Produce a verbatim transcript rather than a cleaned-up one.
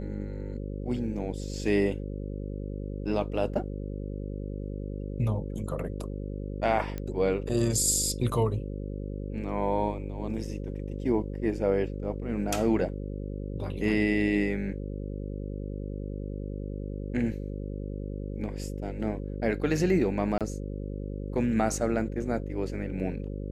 Mm, uy, no sé. ¿La plata? No, incorrecto. Ah, ¿cuál? Es el cobre. No, no, necesito que te equivoques. A ver, te voy a poner una dura. Dale, dale. Eh... mm, No, está, no. A ver, ¿cuál es el idioma más con más hablantes nativos en el mundo?